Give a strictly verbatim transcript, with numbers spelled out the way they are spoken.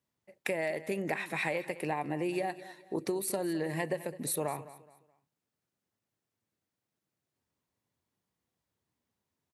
ك تنجح في حياتك العملية وتوصل لهدفك بسرعة؟